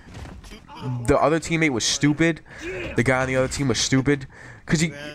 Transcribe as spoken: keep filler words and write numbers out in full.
The other teammate was stupid. The guy on the other team was stupid. Cause he